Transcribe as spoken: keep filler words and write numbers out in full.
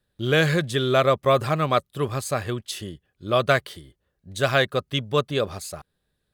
ଲେହ୍ ଜିଲ୍ଲାର ପ୍ରଧାନ ମାତୃଭାଷା ହେଉଛି ଲଦାଖୀ, ଯାହା ଏକ ତିବ୍ବତୀୟ ଭାଷା ।